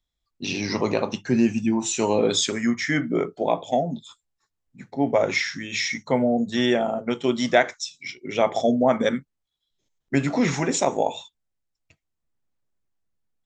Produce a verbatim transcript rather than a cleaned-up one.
J'ai- Je regardais que des vidéos sur, euh, sur YouTube euh, pour apprendre. Du coup, bah, je suis, je suis, comme on dit, un autodidacte. Je- J'apprends moi-même. Mais du coup, je voulais savoir,